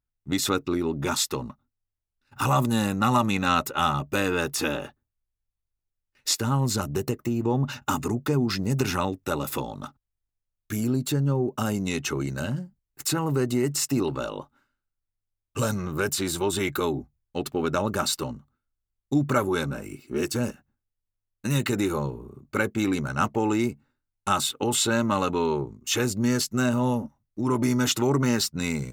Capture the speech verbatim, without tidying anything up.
vysvetlil Gaston. A hlavne na laminát a pé vé cé. Stál za detektívom a v ruke už nedržal telefón. Pílite ňou aj niečo iné? Chcel vedieť Stilwell. Len veci z vozíkov, odpovedal Gaston. Upravujeme ich, viete? Niekedy ho prepílime na poli a z osem alebo šesť miestného urobíme štvormiestny